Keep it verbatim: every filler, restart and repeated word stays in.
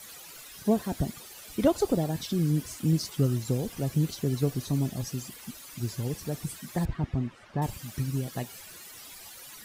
what happened? It also could have actually mixed, mixed your result, like mixed your result with someone else's results. Like that happened. That really, like